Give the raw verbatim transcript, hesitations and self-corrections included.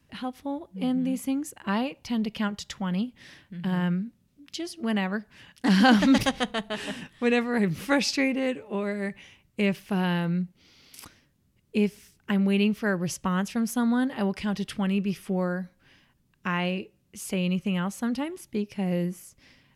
helpful mm-hmm. in these things. I tend to count to twenty, mm-hmm. um, just whenever, um, whenever I'm frustrated, or if, um, if I'm waiting for a response from someone, I will count to twenty before I say anything else sometimes, because